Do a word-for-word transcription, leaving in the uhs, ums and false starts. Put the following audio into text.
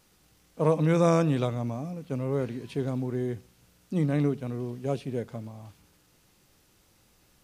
အဲ့တော့အမျိုးသားညီလာခံမှာကျွန်တော်တို့ရဲ့ဒီအခြေခံမူတွေညှိနှိုင်းလို့ကျွန်တော်တို့ရရှိတဲ့အခါမှာ